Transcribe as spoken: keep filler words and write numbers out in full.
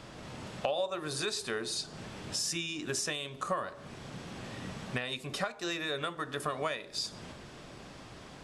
all the resistors see the same current. Now you can calculate it a number of different ways.